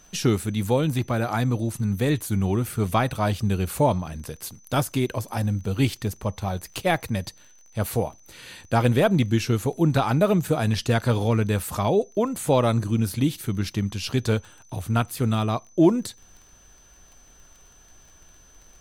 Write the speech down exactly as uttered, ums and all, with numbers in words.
Bischöfe, die wollen sich bei der einberufenen Weltsynode für weitreichende Reformen einsetzen. Das geht aus einem Bericht des Portals Kerknet hervor. Darin werben die Bischöfe unter anderem für eine stärkere Rolle der Frau und fordern grünes Licht für bestimmte Schritte auf nationaler und